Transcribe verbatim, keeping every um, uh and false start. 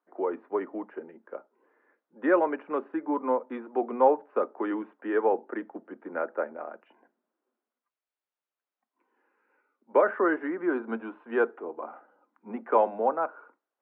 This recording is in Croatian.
i svojih učenika. Djelomično sigurno i zbog novca koji je uspijevao prikupiti na taj način. Bašo je živio između svjetova, ni kao monah,